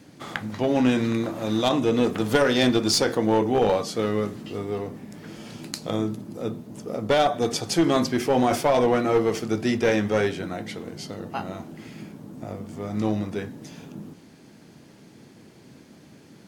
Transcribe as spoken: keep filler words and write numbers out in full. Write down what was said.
Born in uh, London at the very end of the Second World War, so uh, uh, uh, about the t- two months before my father went over for the D-Day invasion, actually, so uh, of uh, Normandy.